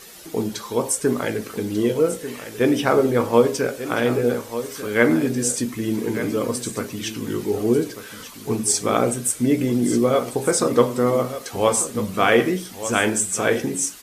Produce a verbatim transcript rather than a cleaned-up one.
und trotzdem eine Premiere, denn ich habe mir heute eine fremde Disziplin in unser Osteopathiestudio geholt. Und zwar sitzt mir gegenüber Professor Doktor Thorsten Weidig, seines Zeichens